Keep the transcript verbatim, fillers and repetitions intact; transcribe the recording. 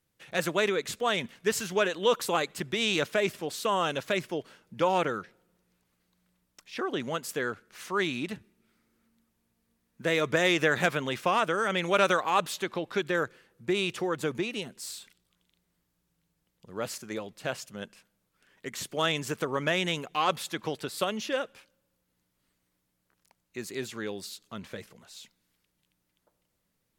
as a way to explain this is what it looks like to be a faithful son, a faithful daughter. Surely once they're freed, they obey their heavenly Father. I mean, what other obstacle could there be towards obedience? The rest of the Old Testament explains that the remaining obstacle to sonship is Israel's unfaithfulness.